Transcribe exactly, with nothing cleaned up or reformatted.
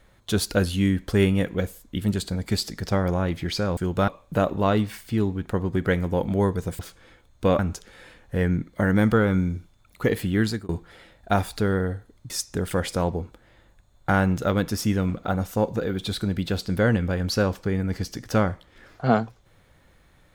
just as you playing it with even just an acoustic guitar live yourself, feel back. That live feel would probably bring a lot more with a f- but and um, I remember um, quite a few years ago after their first album, and I went to see them, and I thought that it was just going to be Justin Vernon by himself playing an acoustic guitar. Uh-huh.